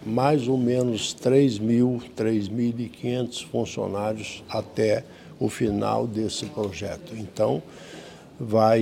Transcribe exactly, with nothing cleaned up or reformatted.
mais ou menos três mil, três mil e quinhentos funcionários até o final desse projeto. Então, vai